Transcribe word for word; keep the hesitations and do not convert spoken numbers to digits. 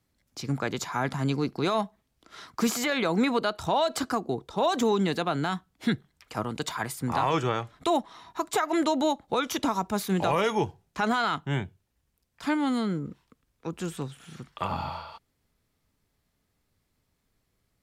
지금까지 잘 다니고 있고요. 그 시절 영미보다 더 착하고 더 좋은 여자 만나 흠, 결혼도 잘했습니다. 아우 좋아요. 또 학자금도 뭐 얼추 다 갚았습니다. 아이고. 단 하나. 응. 탈모는 어쩔 수 없어. 아.